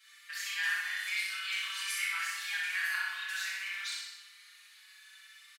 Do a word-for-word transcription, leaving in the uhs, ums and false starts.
destruye ecosistemas y amenaza pueblos enteros.